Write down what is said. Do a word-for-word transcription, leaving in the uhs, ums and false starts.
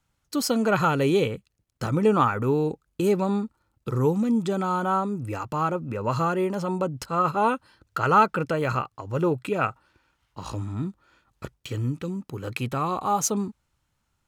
वस्तुसङ्ग्रहालये तमिळुनाडु एवं रोमन्जनानां व्यापारव्यवहारेण सम्बद्धाः कलाकृतयः अवलोक्य अहम् अत्यन्तं पुलकिता आसम्।